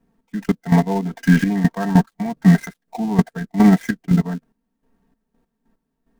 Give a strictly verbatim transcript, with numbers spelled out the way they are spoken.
küpsetama loodud režiimi paremaks muutumisest kuluvad vaid mõne süütu debatt.